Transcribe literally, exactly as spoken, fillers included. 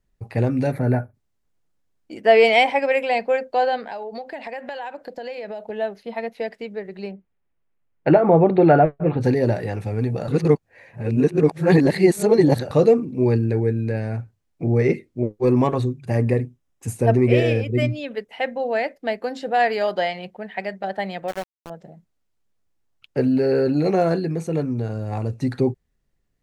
والكلام ده فلا. طب يعني اي حاجه برجل، يعني كره قدم او ممكن حاجات بقى الالعاب القتاليه بقى كلها، في حاجات فيها كتير بالرجلين. لا، ما برضو الالعاب القتاليه لا، يعني فاهماني بقى نضرب نضرب فعلا الاخير الثمن اللي قدم وال وال وايه والماراثون بتاع الجري طب تستخدمي ايه جا- ايه رجل. تاني بتحبه هوايات ما يكونش بقى رياضه، يعني يكون حاجات بقى تانية بره الرياضه يعني؟ اللي اللي انا اقلب مثلا على التيك توك،